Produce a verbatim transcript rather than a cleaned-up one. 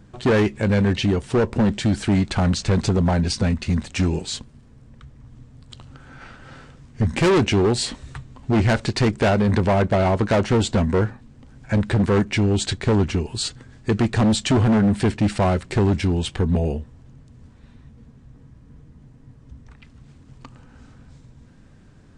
calculate an energy of four point two three times ten to the minus nineteenth joules. In kilojoules, we have to take that and divide by Avogadro's number and convert joules to kilojoules. It becomes two hundred fifty-five kilojoules per mole.